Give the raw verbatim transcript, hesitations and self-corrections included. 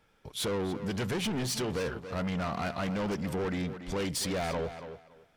So the division is still there. I mean, I, I know that you've already played Seattle.